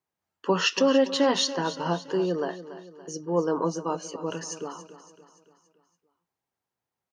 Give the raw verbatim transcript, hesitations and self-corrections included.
— Пощо речеш так, Гатиле? — з болем озвався Борислав.